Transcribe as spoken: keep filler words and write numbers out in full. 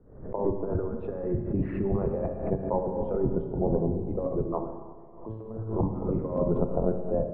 poi vedo che c'è il fiume che, che fa come solito in questo modo, non mi ricordo il nome, non me lo ricordo esattamente